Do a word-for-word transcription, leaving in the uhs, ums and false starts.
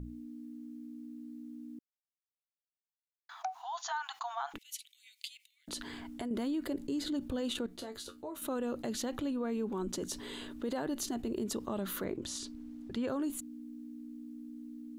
Hold down the command button on your keyboard and then you can easily place your text or photo exactly where you want it, without it snapping into other frames. The only th